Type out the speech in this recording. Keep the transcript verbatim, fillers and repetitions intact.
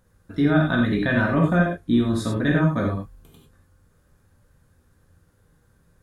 Nativa americana roja y un sombrero a juego.